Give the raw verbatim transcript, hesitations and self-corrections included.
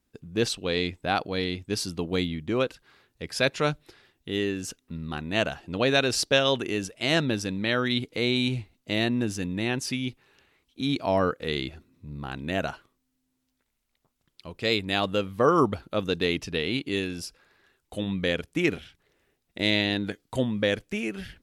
this way, that way, this is the way you do it, et cetera, is manera. And the way that is spelled is M as in Mary, A, N as in Nancy, E R A, manera. Okay, now the verb of the day today is convertir. And convertir